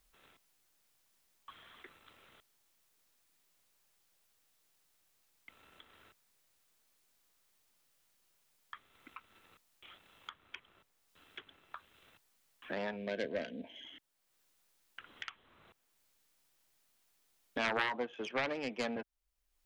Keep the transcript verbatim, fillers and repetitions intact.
And let it run. Now while this is running, again,